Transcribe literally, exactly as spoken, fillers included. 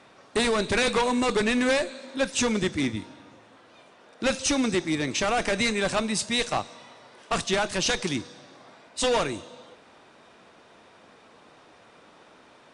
إيوه انتريجو أمه جننوه لا تشوم دي بيدي لا تشوم دي بيدك شراكة دين إلى خمدي سبيقة أخ جهات شكلي صوري